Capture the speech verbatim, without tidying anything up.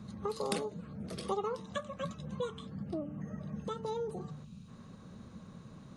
Okay. There you go. Look. That ends.